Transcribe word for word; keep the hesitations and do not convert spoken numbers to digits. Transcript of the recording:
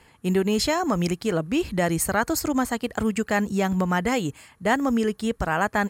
Indonesia memiliki lebih dari seratus rumah sakit rujukan yang memadai dan memiliki peralatan